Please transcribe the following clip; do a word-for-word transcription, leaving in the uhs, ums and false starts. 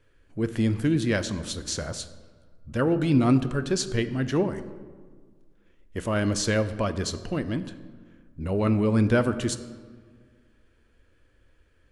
With the enthusiasm of success, there will be none to participate my joy. If I am assailed by disappointment, no one will endeavor to